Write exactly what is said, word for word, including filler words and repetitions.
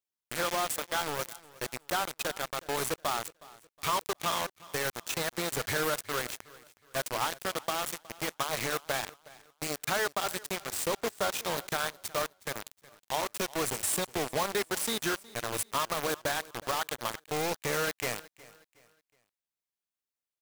I hear a lot of guy with, and you've got to check out my boys at Boswick. Pound for pound, they are the champions of hair restoration. That's why I turn to Boswick to get my hair back. The entire Boswick team was so professional and kind to start to finish. All it took was a simple one-day procedure, and I was on my way back to rocking my full hair again.